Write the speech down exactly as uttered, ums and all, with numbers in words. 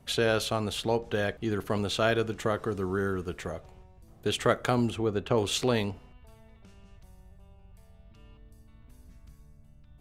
access on the slope deck, either from the side of the truck or the rear of the truck. This truck comes with a tow sling.